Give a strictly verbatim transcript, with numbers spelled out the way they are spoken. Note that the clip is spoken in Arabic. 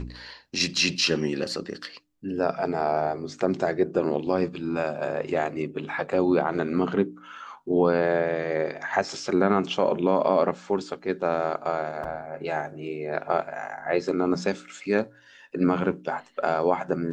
جد جد جميلة صديقي. لا، أنا مستمتع جدا والله بال يعني بالحكاوي عن المغرب، وحاسس إن أنا إن شاء الله أقرب فرصة كده. آه، يعني آه، عايز إن أنا أسافر فيها. المغرب هتبقى واحدة من